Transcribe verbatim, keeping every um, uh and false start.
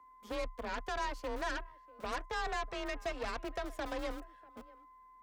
ध्येत्रातराशेन वार्तालापेन च यापितं समयं